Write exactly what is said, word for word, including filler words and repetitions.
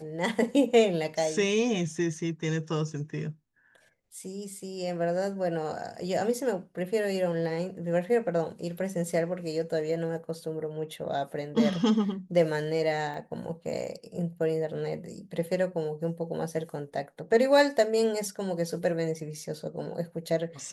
nadie en la calle. Sí, sí, sí, tiene todo sentido. Sí, sí, en verdad, bueno, a- yo, a mí se me prefiero ir online, me prefiero, perdón, ir presencial porque yo todavía no me acostumbro mucho a aprender de manera como que in- por internet y prefiero como que un poco más el contacto. Pero igual también es como que súper beneficioso como escuchar